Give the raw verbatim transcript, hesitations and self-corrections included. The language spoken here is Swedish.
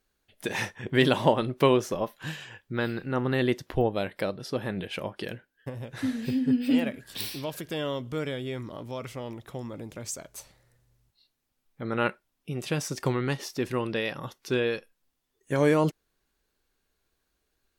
vill ha en pose-off. Men när man är lite påverkad så händer saker. Erik, vad fick dig att börja gymma? Varifrån kommer intresset? Jag menar, intresset kommer mest ifrån det att eh, jag har ju alltid